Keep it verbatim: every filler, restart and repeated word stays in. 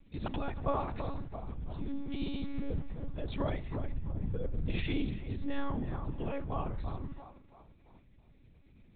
It's a black box. You mean... That's right. The machine is now a black box.